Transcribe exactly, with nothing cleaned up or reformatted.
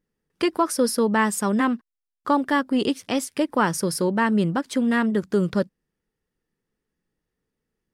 Kết quả số số ba sáu năm, com ca quy ích ét, kết quả xổ số ba miền Bắc Trung Nam được tường thuật.